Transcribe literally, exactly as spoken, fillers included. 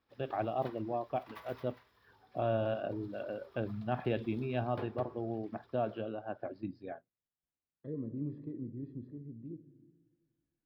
تطبيق على أرض الواقع للأسف آه، ال- الناحية الدينية هذه برضو محتاجة لها تعزيز يعني. ايوه، ما دي مشكله، ما دي مش مشكله الدين.